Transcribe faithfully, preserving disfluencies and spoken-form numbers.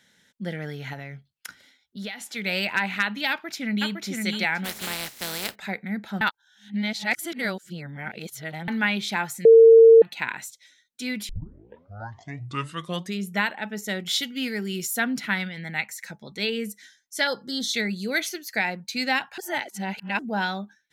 Literally, Heather. Yesterday, I had the opportunity, opportunity to sit down with my affiliate partner, Paul, and my Shausen podcast. Due to difficulties, that episode should be released sometime in the next couple days, so be sure you are subscribed to that podcast as well.